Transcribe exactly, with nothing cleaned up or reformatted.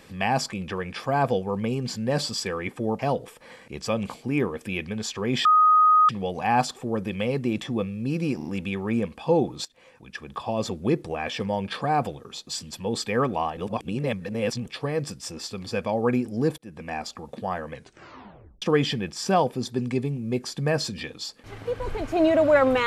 Masking during travel remains necessary for health. It's unclear if the administration will ask for the mandate to immediately be reimposed, which would cause a whiplash among travelers, since most airline and transit systems have already lifted the mask requirement. The administration itself has been giving mixed messages. People continue to wear masks.